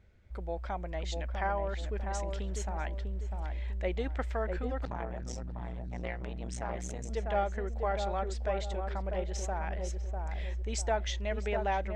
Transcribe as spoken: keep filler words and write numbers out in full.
combination of power, swiftness, and keen sight. They do prefer cooler climates, and they're a medium-sized, sensitive dog who requires a lot of space to accommodate his size. These dogs should never be allowed to